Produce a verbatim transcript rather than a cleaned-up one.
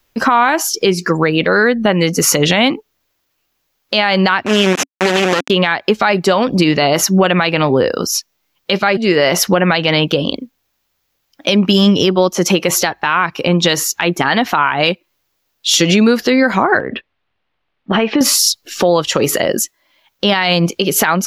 cost is greater than the decision. And that means really looking at, if I don't do this, what am I going to lose? If I do this, what am I going to gain? And being able to take a step back and just identify, should you move through your heart? Life is full of choices. And it sounds